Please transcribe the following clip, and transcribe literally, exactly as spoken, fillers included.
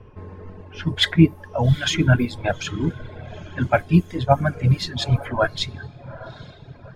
Subscrit a un nacionalisme absolut, el partit es va mantenir sense influència.